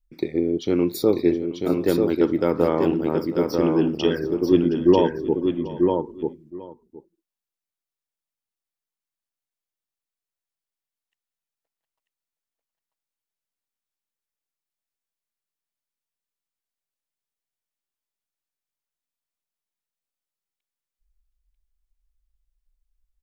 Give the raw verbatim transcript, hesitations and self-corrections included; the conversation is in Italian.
Te, cioè non so se cioè, a te è mai capitata una situazione del genere, proprio di blocco, proprio di blocco.